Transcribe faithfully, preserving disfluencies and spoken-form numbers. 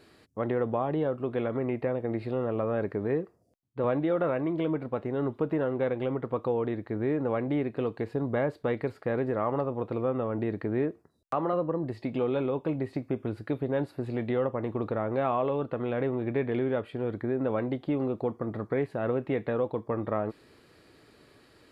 வண்டியோட பாடி அவுட்லுக் எல்லாமே நீட்டான கண்டிஷனில் நல்லா தான் இருக்குது. இந்த வண்டியோட ரன்னிங் கிலோமீட்டர் பார்த்தீங்கன்னா முப்பத்தி நான்காயிரம் கிலோமீட்டர் பக்கம் ஓடி இருக்குது. இந்த வண்டி இருக்க லொக்கேஷன் பேஸ் பைக்கர்ஸ் கேரேஜ் ராமநாதபுரத்தில் தான் இந்த வண்டி இருக்குது. ராமநாதபுரம் டிஸ்ட்ரிக்டில் உள்ள லோக்கல் டிஸ்ட்ரிக்ட் பீப்புள்ஸுக்கு ஃபினான்ஸ் ஃபெசிலிட்டியோட பண்ணி கொடுக்குறாங்க. ஆல் ஓவர் தமிழ்நாடு உங்ககிட்ட டெலிவரி ஆப்ஷனும் இருக்குது. இந்த வண்டிக்கு இவங்க கோட் பண்ணுற ப்ரைஸ் அறுபத்தி எட்டாயிரரூவா கோட் பண்ணுறாங்க.